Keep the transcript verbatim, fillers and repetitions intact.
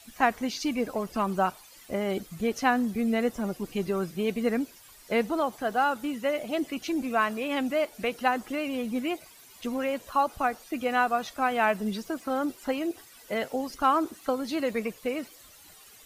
sertleştiği bir ortamda e, geçen günlere tanıklık ediyoruz diyebilirim. E, bu noktada biz de hem seçim güvenliği hem de beklentileriyle ilgili Cumhuriyet Halk Partisi Genel Başkan Yardımcısı Sayın, Sayın e, Oğuz Kağan Salıcı ile birlikteyiz.